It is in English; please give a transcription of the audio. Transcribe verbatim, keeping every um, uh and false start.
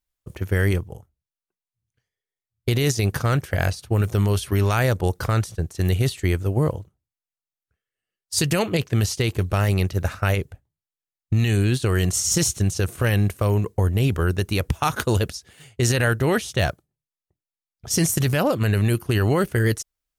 to variable. It is, in contrast, one of the most reliable constants in the history of the world. So don't make the mistake of buying into the hype, news, or insistence of friend, phone, or neighbor that the apocalypse is at our doorstep. Since the development of nuclear warfare, it's